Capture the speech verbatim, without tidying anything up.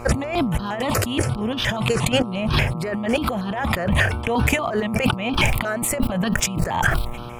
में भारत की पुरुष हॉकी टीम ने जर्मनी को हराकर टोक्यो ओलंपिक में कांस्य पदक जीता।